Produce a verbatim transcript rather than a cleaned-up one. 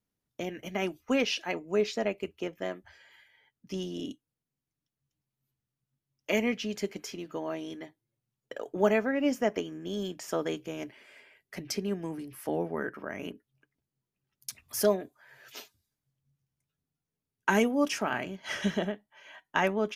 And and I wish, I wish that I could give them the energy to continue going, whatever it is that they need so they can continue moving forward, right? So I will try. I will